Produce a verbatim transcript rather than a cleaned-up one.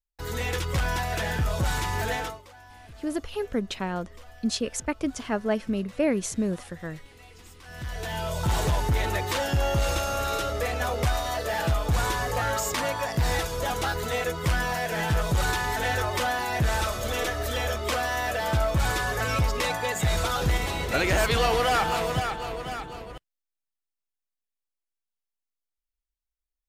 He was a pampered child, and she expected to have life made very smooth for her. That nigga Heavy Low, what up?